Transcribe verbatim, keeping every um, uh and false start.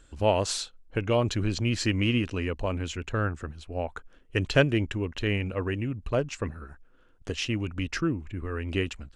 Voss had gone to his niece immediately upon his return from his walk, intending to obtain a renewed pledge from her that she would be true to her engagement.